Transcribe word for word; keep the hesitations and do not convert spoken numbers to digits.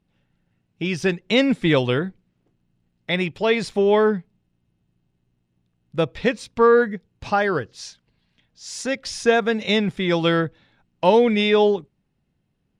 He's an infielder, and he plays for the Pittsburgh Pirates. six seven infielder O'Neal